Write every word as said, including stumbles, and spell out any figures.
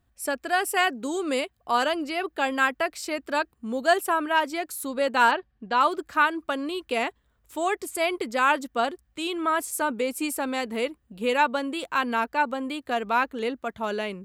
सत्रह सए दू मे औरंगजेब कर्नाटक क्षेत्रक मुगल साम्राज्यक सुबेदार Daud Khan पन्नीकेँ fort Saint George पर तीन माससँ बेसी समय धरि घेराबन्दी आ नाकाबन्दी करबाक लेल पठौलनि।